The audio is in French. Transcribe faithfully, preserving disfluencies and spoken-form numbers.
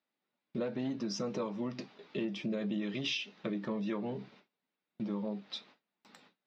L'abbaye de Saint-Erwould est une abbaye riche avec environ de rente.